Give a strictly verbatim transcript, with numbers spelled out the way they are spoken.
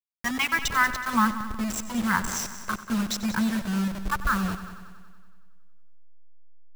Then they return to the marketplace and dress, after which they undergo the pepper loop.